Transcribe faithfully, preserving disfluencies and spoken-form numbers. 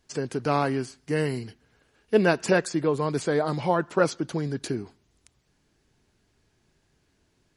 and to die is gain. In that text, he goes on to say, I'm hard pressed between the two.